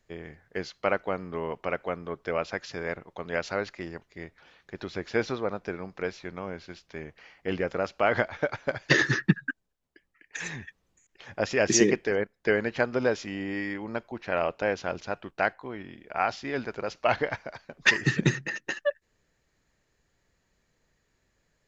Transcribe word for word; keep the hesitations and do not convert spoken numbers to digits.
Eh, es para cuando, para cuando te vas a exceder o cuando ya sabes que, que, que tus excesos van a tener un precio, ¿no? Es este, el de atrás paga. Así, así de que Sí, te ven, te ven echándole así una cucharadota de salsa a tu taco y, ah, sí, el de atrás paga, te dicen.